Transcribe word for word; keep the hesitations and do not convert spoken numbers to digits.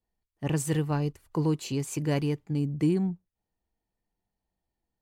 разрывает в клочья сигаретный дым.